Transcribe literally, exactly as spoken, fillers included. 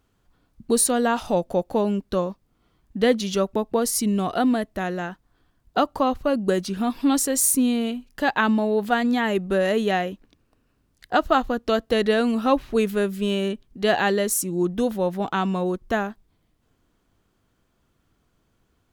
Kposɔ la xɔ kɔkɔ ŋutɔ. Ɖe dzidzɔkpɔkpɔ si nɔ eme ta la, ekɔ eƒe gbe dzi hehlɔ̃ sesĩe ke amewo va nyae be eyae. Eƒe aƒetɔ te ɖe eŋu heƒoe vevie ɖe ale si wòdo vɔvɔ̃ amewo ta.